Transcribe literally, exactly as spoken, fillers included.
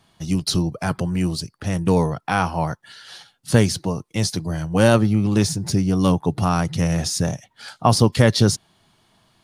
YouTube, Apple Music, Pandora, iHeart, Facebook, Instagram, wherever you listen to your local podcasts at. Also catch us